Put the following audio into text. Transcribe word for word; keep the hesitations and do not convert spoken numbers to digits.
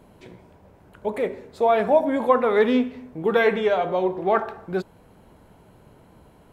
Okay, so I hope you got a very good idea about what this